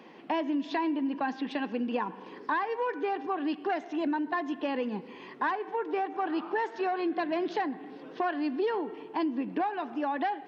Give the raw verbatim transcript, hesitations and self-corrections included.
as enshrined in the Constitution of India. I would therefore request, ये ममता जी कह रही हैं, I would therefore request your intervention for review and withdrawal of the order.